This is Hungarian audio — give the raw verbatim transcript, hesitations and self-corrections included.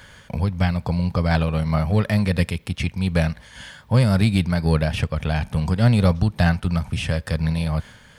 hogy bánok a munkavállalóimmal, hol engedek egy kicsit miben. Olyan rigid megoldásokat látunk, hogy annyira bután tudnak viselkedni néha.